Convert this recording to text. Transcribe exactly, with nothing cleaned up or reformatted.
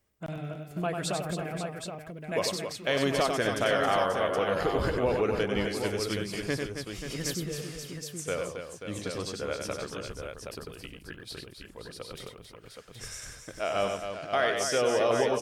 Uh, Microsoft coming out. Microsoft coming out next week. And we talked an entire hour about what, what would have been news for this week. Yes, we did. Yes, we did. So, so you can just listen to that separately to the feed for your sleep before this episode. All right. So, uh, what